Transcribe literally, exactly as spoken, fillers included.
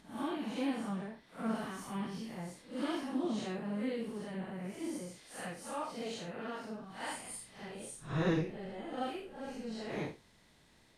I like a chance on her, girl asked on she says, it was nice to have a show and the really cool thing about their businesses. So start today's show and I'll talk about that. That is. I like it, I like it, good show.